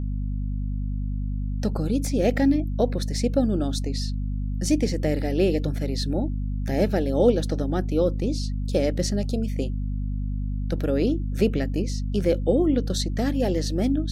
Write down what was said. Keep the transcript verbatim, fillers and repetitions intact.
Το κορίτσι έκανε όπως της είπε ο νουνός της. Ζήτησε τα εργαλεία για τον θερισμό, τα έβαλε όλα στο δωμάτιό της και έπεσε να κοιμηθεί. Το πρωί, δίπλα της, είδε όλο το σιτάρι αλεσμένο